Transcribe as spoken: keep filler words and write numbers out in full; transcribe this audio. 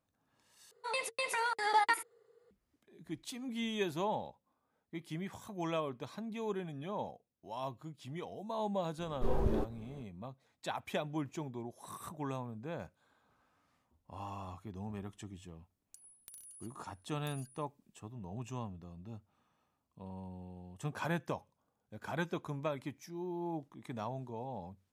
그 찜기에서 김이 확 올라올 때 한겨울에는요. 와, 그 김이 어마어마하잖아요. 양이 막 앞이 안 보일 정도로 확 올라오는데 아, 그게 너무 매력적이죠. 그리고 갓 쪄낸 떡 저도 너무 좋아합니다. 근데 어, 전 가래떡, 가래떡 금방 이렇게 쭉 이렇게 나온 거